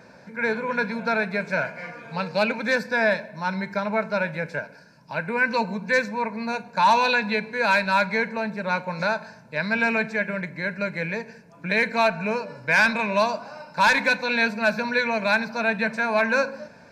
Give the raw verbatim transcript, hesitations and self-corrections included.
ఇక్కడ ఎదురుకుండా దిగుతారు అధ్యక్ష, మన తలుపు తీస్తే మన మీకు కనబడతారు అధ్యక్ష. అటువంటి ఒక ఉద్దేశపూర్వకంగా కావాలని చెప్పి ఆయన ఆ గేట్లోంచి రాకుండా ఎమ్మెల్యేలు వచ్చేటువంటి గేట్లోకి వెళ్ళి ప్లే కార్డులు బ్యానర్లో కార్యకర్తలను వేసుకుని అసెంబ్లీలో రాణిస్తారు అధ్యక్ష. వాళ్ళు